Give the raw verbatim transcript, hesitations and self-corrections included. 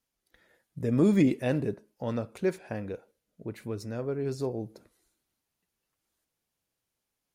The movie ended on a cliffhanger which was never resolved.